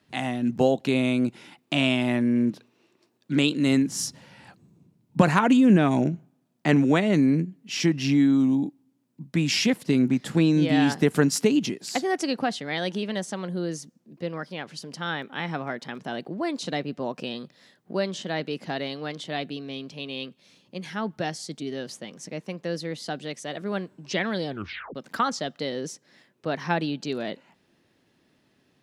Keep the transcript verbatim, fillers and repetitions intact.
and bulking and maintenance. But how do you know, and when should you be shifting between yeah. these different stages? I think that's a good question, right? Like, even as someone who has been working out for some time, I have a hard time with that. Like, when should I be bulking? When should I be cutting? When should I be maintaining? And how best to do those things? Like, I think those are subjects that everyone generally understands what the concept is, but how do you do it?